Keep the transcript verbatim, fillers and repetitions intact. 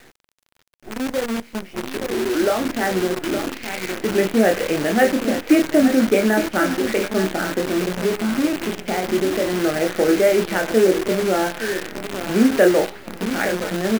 Long time ago, long time ago. Ich möchte heute ändern. Heute ist der vierzehnten Jänner zweitausendsechsundzwanzig und es wird wirklich Zeit wieder für eine neue Folge. Ich hatte jetzt über Winterloch sagen können